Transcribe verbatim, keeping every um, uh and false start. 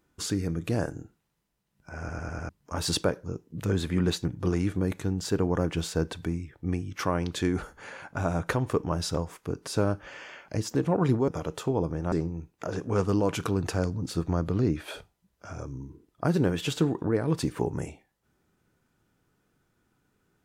see him again. Uh, I suspect that those of you listening believe may consider what I've just said to be me trying to uh, comfort myself, but uh, it's not really worth that at all. I mean, I think, as it were, the logical entailments of my belief. Um, I don't know, it's just a reality for me.